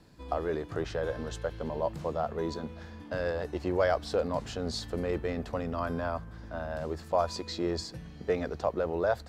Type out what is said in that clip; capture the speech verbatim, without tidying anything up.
I really appreciate it and respect them a lot for that reason. Uh, if you weigh up certain options, for me being twenty-nine now, uh, with five, six years being at the top level left,